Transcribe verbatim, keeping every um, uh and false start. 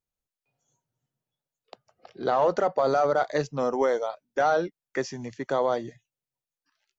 La otra palabra es noruega "dal", que significa valle.